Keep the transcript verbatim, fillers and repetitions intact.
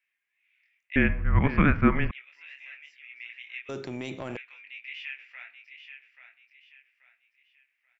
And we will also examine to make on the